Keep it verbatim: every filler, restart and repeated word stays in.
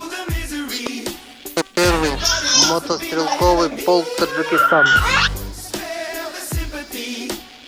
Мотострелковый полк Таджикистан.